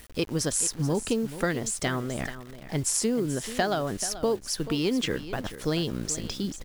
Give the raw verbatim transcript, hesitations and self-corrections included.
It was a smoking furnace down there, and soon the felloe and spokes would be injured by the flames and heat.